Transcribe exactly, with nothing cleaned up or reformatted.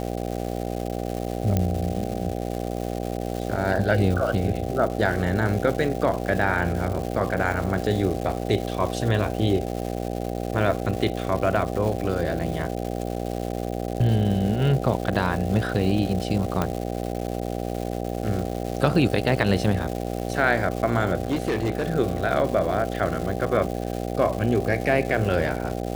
ใช่โอเคแล้วอีกโอเคเกาะหนึ่งที่แบบอยากแนะนำก็เป็นเกาะกระดานครับผมเกาะกระดานอะมันจะอยู่แบบติดท็อปใช่ไหมล่ะพี่มันแบบมันติดท็อประดับโลกเลยอะไรเงี้ยอืมเกาะกระดานไม่เคยได้ยินชื่อมาก่อนอืมก็คืออยู่ใกล้ๆกันเลยใช่ไหมครับใช่ครับประมาณแบบยี่สิบนาทีก็ถึงแล้วแบบว่าแถวนั้นมันก็แบบเกาะมันอยู่ใกล้ๆกันเลยอะครับ